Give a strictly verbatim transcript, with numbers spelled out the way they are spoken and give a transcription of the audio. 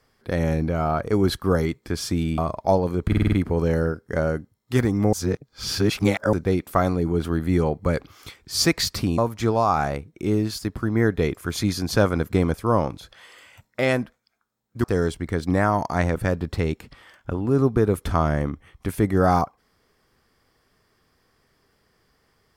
And uh, it was great to see uh, all of the people there uh, getting more. The date finally was revealed, but sixteenth of July is the premiere date for season seven of Game of Thrones. And there is because now I have had to take a little bit of time to figure out